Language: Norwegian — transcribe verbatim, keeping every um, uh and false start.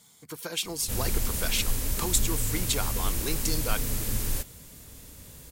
Professionals like a professional. Post your free job on LinkedIn dot com.